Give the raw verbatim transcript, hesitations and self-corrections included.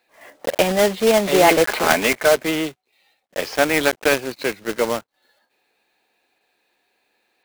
तो energy and reality, खाने का भी ऐसा नहीं लगता है बिकम